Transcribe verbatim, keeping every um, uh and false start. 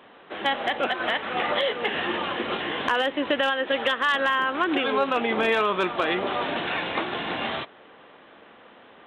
A ver si se te va a desencajar la mandíbula. Me mandan email a los del país.